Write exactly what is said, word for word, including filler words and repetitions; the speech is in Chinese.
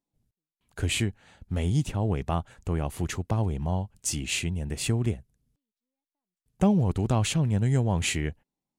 可是每一条尾巴都要付出八尾猫几十年的修炼。当我读到少年的愿望时，